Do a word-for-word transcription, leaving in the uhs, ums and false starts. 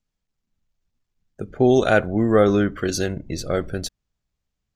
The pool at Wooroloo Prison is open to